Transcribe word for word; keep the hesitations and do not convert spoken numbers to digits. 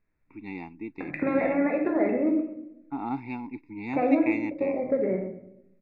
ibunya Yanti deh. Nenek-nenek itu nggak sih? Ah, uh, yang ibunya Yanti kayaknya, kayaknya deh. Itu deh.